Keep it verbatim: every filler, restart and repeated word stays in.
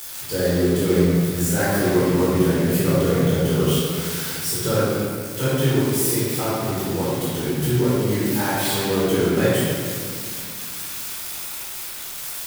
Today you're doing exactly what you want to be doing. If you're not doing it, don't do it. So don't, don't do what you see other people want to do. Do what you actually want to do. Make